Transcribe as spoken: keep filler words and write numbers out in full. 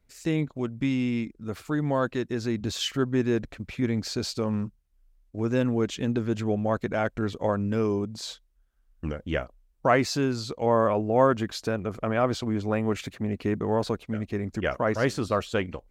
think would be the free market is a distributed computing system within which individual market actors are nodes. Yeah. Prices are a large extent of, I mean, obviously we use language to communicate, but we're also communicating through yeah. prices. Prices are signal.